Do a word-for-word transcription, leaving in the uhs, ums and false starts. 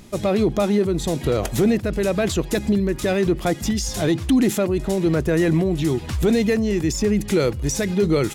À Paris, au Paris Event Center. Venez taper la balle sur quatre mille mètres carrés de practice avec tous les fabricants de matériel mondiaux. Venez gagner des séries de clubs, des sacs de golf,